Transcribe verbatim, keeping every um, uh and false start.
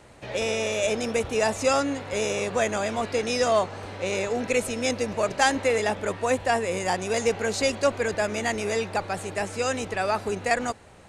Eh, en investigación, eh, bueno, hemos tenido eh, un crecimiento importante de las propuestas de, a nivel de proyectos, pero también a nivel capacitación y trabajo interno.